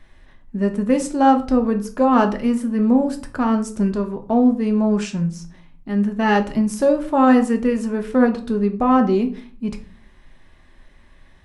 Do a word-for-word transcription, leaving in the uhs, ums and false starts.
that this love towards God is the most constant of all the emotions, and that, in so far as it is referred to the body, it